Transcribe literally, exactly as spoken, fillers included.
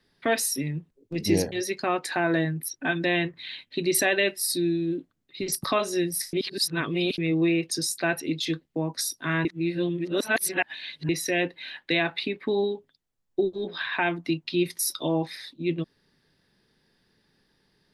person with his Yeah. musical talent, and then he decided to his cousins used to make him a way to start a jukebox, and even they said there are people who have the gifts of you know